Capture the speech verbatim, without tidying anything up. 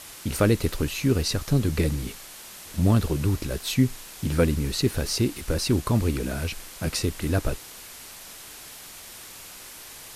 Il fallait être sûr et certain de gagner. Moindre doute là-dessus, il valait mieux s'effacer et passer au cambriolage, accepter l'appât.